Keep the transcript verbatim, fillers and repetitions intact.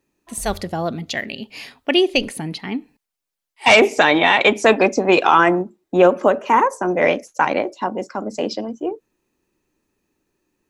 the self-development journey. What do you think, Sunshine? Hey, Sonia. It's so good to be on your podcast. I'm very excited to have this conversation with you.